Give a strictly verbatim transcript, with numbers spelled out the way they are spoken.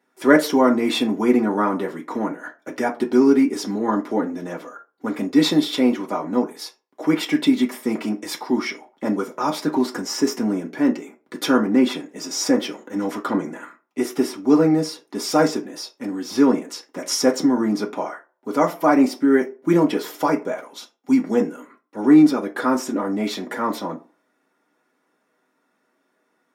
Threats to our nation waiting around every corner, adaptability is more important than ever. When conditions change without notice, quick strategic thinking is crucial, and with obstacles consistently impending, determination is essential in overcoming them. It's this willingness, decisiveness, and resilience that sets Marines apart. With our fighting spirit, we don't just fight battles, we win them. Marines are the constant our nation counts on